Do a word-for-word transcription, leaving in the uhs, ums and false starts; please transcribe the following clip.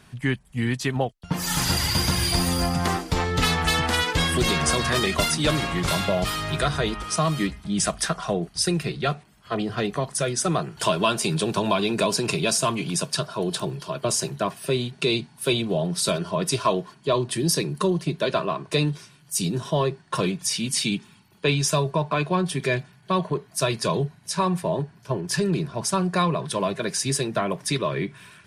粵語節目。歡迎收聽美國之音粵語廣播。而家係三月二十七號星期一，下面係國際新聞。台灣前總統馬英九星期一三月二十七號從台北乘搭飛機飛往上海之後，又轉乘高鐵抵達南京，展開佢此次備受各界關注嘅包括祭祖、參訪同青年學生交流在內嘅歷史性大陸之旅。